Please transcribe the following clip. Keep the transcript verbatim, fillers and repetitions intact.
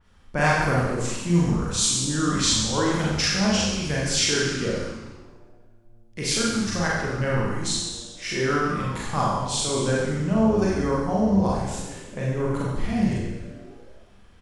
background of humorous, wearisome, or even tragic events shared together. A certain tract of memories shared in common so that you know that your own life and your companion